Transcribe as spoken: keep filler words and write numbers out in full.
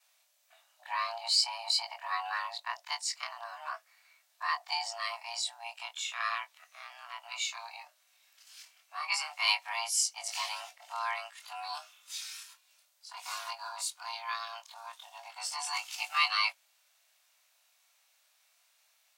grind you see, you see the grind marks, but that's kind of normal. But this knife is wicked sharp, and let me show you. Magazine paper, it's, it's getting boring to me. So I kind of like always play around to, to do, because there's like, if my knife